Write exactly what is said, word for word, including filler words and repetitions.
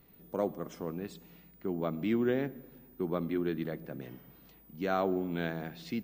Prou persones que ho van viure, que ho van viure directament. Hi ha una cita